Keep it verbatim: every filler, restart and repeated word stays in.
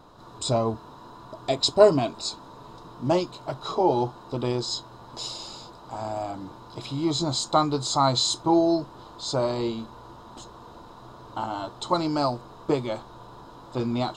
So experiment. Make a core that is, um, if you're using a standard size spool, say uh, twenty mil bigger than the actual